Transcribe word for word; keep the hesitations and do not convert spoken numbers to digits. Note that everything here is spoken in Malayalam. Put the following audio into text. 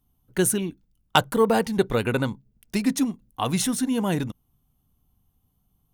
സർക്കസിൽ അക്രോബാറ്റിന്റെ പ്രകടനം തികച്ചും അവിശ്വസനീയമായിരുന്നു!